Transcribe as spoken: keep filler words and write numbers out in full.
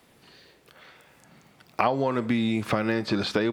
I want to be financially stable.